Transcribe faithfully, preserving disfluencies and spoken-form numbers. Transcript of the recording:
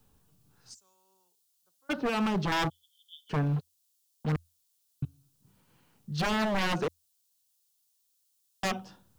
First year of my job, John was a